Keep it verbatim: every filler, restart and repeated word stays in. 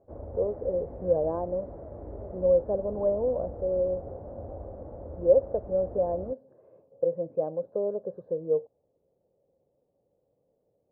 los eh, ciudadanos. No es algo nuevo, hace diez, casi once años presenciamos todo lo que sucedió